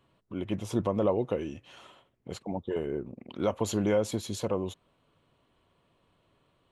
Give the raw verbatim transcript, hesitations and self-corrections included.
le quitas el pan de la boca y es como que la posibilidad sí o sí se reduce.